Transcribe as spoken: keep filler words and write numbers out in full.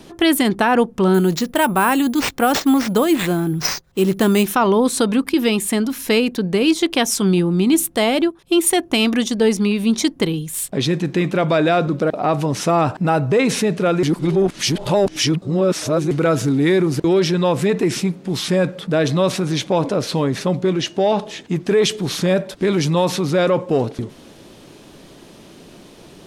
apresentar o plano de trabalho dos próximos dois anos. Ele também falou sobre o que vem sendo feito desde que assumiu o ministério em setembro de dois mil e vinte e três. A gente tem trabalhado para avançar na descentralização dos brasileiros. Hoje, noventa e cinco por cento das nossas exportações são pelos portos e três por cento pelos nossos aeroportos.